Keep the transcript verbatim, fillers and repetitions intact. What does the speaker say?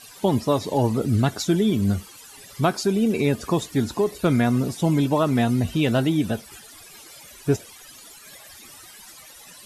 sponsras av Maxolin. Maxolin är ett kosttillskott för män som vill vara män hela livet.